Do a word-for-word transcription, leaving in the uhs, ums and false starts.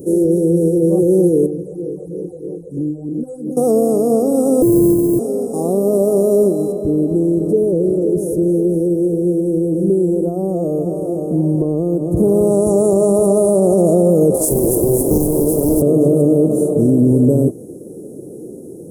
आपने जैसे मेरा माथा यूं